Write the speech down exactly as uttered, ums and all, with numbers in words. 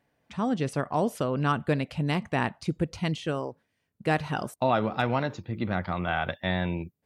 Dermatologists are also not going to connect that to potential gut health. Oh, I, I wanted to piggyback on that. And